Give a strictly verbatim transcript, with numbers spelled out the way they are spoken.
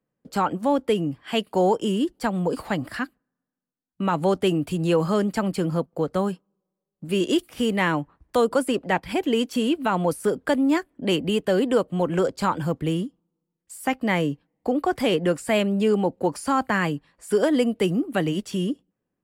chọn vô tình hay cố ý trong mỗi khoảnh khắc. Mà vô tình thì nhiều hơn trong trường hợp của tôi. Vì ít khi nào tôi có dịp đặt hết lý trí vào một sự cân nhắc để đi tới được một lựa chọn hợp lý. Sách này cũng có thể được xem như một cuộc so tài giữa linh tính và lý trí.